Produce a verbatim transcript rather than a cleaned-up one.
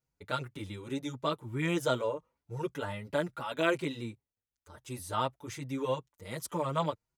गिरायकांक डिलिव्हरी दिवपाक वेळ जालो म्हूण क्लायंटान कागाळ केल्ली, ताची जाप कशी दिवप तेंच कळना म्हाका.